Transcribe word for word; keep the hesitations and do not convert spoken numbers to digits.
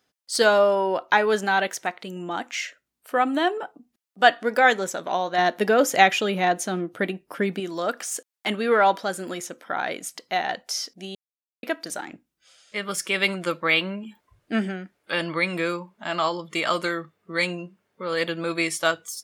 So I was not expecting much from them. But regardless of all that, the ghosts actually had some pretty creepy looks, and we were all pleasantly surprised at the makeup design. It was giving The Ring mm-hmm. and Ringu and all of the other Ring-related movies that